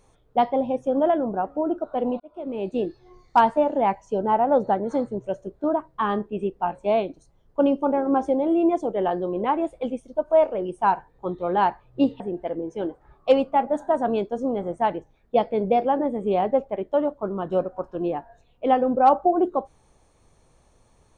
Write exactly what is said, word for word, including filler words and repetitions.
La telegestión del alumbrado público permite que Medellín pase de reaccionar a los daños en su infraestructura a anticiparse a ellos. Con información en línea sobre las luminarias, el distrito puede revisar, controlar y las intervenciones, evitar desplazamientos innecesarios y atender las necesidades del territorio con mayor oportunidad. El alumbrado público